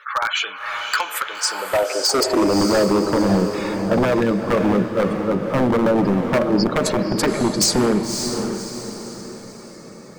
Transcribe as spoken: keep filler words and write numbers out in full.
crash in confidence in the banking system and in the wider economy. And now we have a problem of, of, of under-lending partners, particularly to small